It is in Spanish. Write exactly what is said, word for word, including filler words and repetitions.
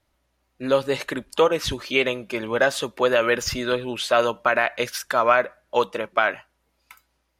Los descriptores sugieren que el brazo puede haber sido usado para excavar o trepar.